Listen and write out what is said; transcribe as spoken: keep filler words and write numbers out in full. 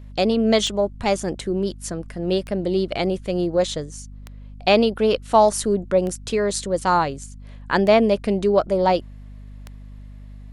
Any miserable peasant who meets him can make him believe anything he wishes. Any great falsehood brings tears to his eyes, and then they can do what they like.